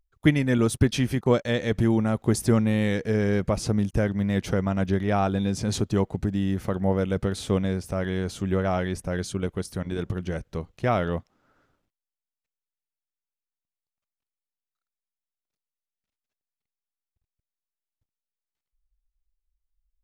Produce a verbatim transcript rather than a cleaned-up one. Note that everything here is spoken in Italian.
Quindi nello specifico è, è più una questione, eh, passami il termine, cioè manageriale, nel senso ti occupi di far muovere le persone, stare sugli orari, stare sulle questioni del progetto. Chiaro?